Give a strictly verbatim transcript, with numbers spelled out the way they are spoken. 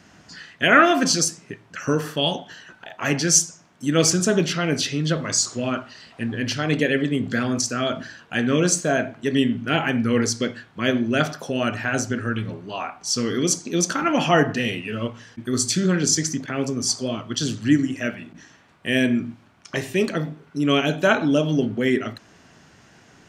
And I don't know if it's just her fault. I just, you know, since I've been trying to change up my squat and, and trying to get everything balanced out, I noticed that, I mean, not I've noticed, but my left quad has been hurting a lot. So it was, it was kind of a hard day, you know. It was two hundred sixty pounds on the squat, which is really heavy. And I think, I've, you know, at that level of weight, I've